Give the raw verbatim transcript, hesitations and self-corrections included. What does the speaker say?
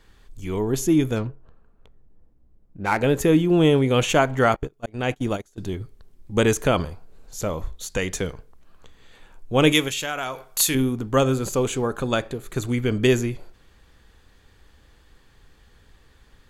You'll receive them. Not going to tell you when. We're going to shock drop it like Nike likes to do. But it's coming. So stay tuned. Want to give a shout out to the Brothers in Social Work Collective because we've been busy.